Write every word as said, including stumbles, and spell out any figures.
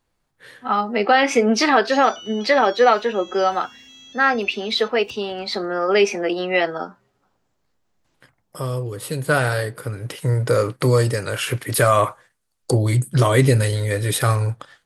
哦，没关系，你至少至少你至少知道这首歌嘛。那你平时会听什么类型的音乐呢？呃，我现在可能听的多一点的是比较古一老一点的音乐，就像